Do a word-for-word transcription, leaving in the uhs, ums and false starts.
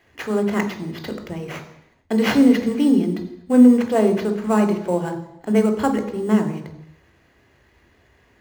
full attachments took place, and as soon as convenient, women's clothes were provided for her, and they were publicly married.